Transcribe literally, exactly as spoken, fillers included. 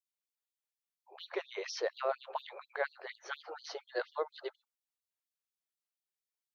Comunque di esse avranno poi un grado realizzato una simile forma di